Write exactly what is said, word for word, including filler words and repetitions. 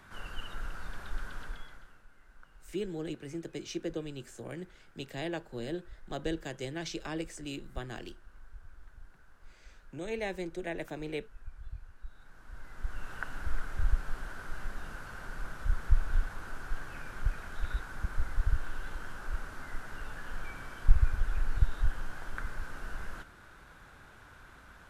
Filmul îi prezintă pe, și pe Dominic Thorne, Michaela Coel, Mabel Cadena și Alex Lee Vanali. Noile aventuri ale familiei